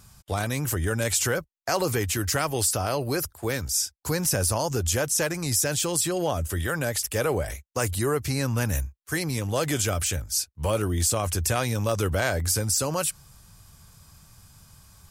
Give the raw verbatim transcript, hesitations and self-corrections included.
Planning for your next trip? Elevate your travel style with Quince. Quince has all the jet-setting essentials you'll want for your next getaway, like European linen, premium luggage options, buttery soft Italian leather bags, and so much.